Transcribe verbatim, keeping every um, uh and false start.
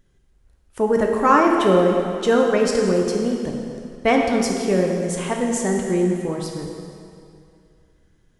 For with a cry of joy, Joe raced away to meet them, bent on securing this heaven-sent reinforcement.